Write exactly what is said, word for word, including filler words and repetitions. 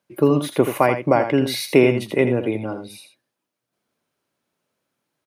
vehicles to fight battles staged in arenas.